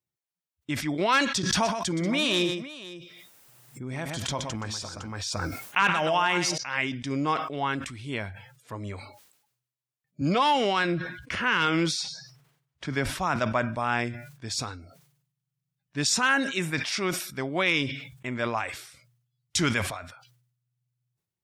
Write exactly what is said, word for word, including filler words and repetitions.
If you want to talk to me, you have to talk to my son, to my son. Otherwise, I do not want to hear from you. No one comes to the Father but by the Son. The Son is the truth, the way, and the life to the Father.